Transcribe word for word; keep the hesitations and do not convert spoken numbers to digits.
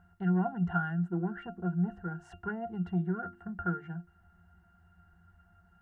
In Roman times, the worship of Mithra spread into Europe from Persia.